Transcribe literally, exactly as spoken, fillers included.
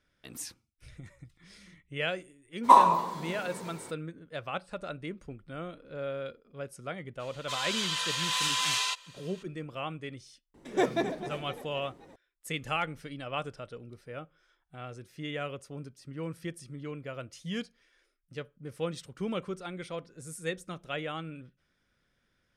Eins. Ja, irgendwie dann mehr, als man es dann erwartet hatte an dem Punkt, ne? Äh, weil es so lange gedauert hat. Aber eigentlich ist der Deal, finde ich, grob in dem Rahmen, den ich, ähm, sagen wir mal, vor zehn Tagen für ihn erwartet hatte ungefähr. Äh, sind vier Jahre, zweiundsiebzig Millionen, vierzig Millionen garantiert. Ich habe mir vorhin die Struktur mal kurz angeschaut. Es ist selbst nach drei Jahren